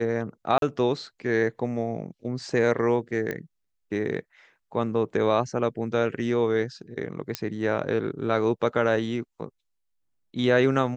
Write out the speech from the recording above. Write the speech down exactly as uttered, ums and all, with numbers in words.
eh, altos, que es como un cerro que, que cuando te vas a la punta del río ves eh, lo que sería el lago de Pacaraí. o- Y hay una